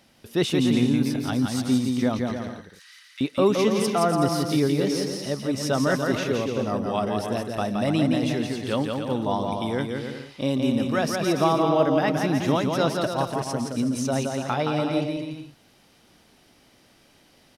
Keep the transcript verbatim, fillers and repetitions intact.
Fishing news, I'm Steve Junker. The oceans are mysterious. Every summer fish show up in our waters that by many measures don't belong here. Andy Nabreski of On the Water magazine joins us to offer some insight. Hi, Andy.